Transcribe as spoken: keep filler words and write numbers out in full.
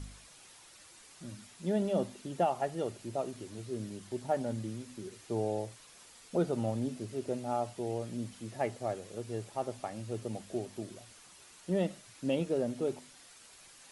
嗯，因为你有提到，还是有提到一点，就是你不太能理解说为什么你只是跟他说你骑太快了，而且他的反应会这么过度了。因为每一个人对